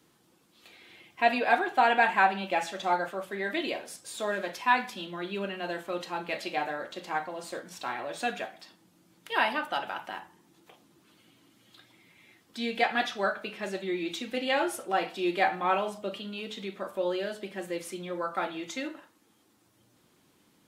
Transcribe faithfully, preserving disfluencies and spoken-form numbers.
Have you ever thought about having a guest photographer for your videos, sort of a tag team where you and another photog get together to tackle a certain style or subject? Yeah, I have thought about that. Do you get much work because of your YouTube videos? Like, do you get models booking you to do portfolios because they've seen your work on YouTube?